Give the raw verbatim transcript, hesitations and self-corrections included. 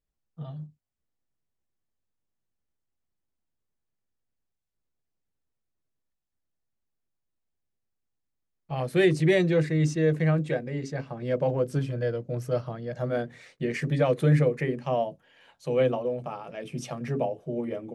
嗯啊，所以即便就是一些非常卷的一些行业，包括咨询类的公司行业，他们也是比较遵守这一套所谓劳动法来去强制保护员工。